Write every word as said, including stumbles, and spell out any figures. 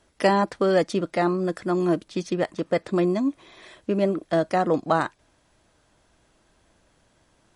ការធ្វើអាជីវកម្មនៅក្នុងវិជ្ជាជីវៈជាពេទ្យថ្មីហ្នឹងវាមានការលំបាក